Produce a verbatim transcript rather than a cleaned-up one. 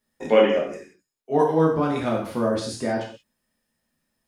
Bunny hug. Or or bunny hug for our Saskatchewan.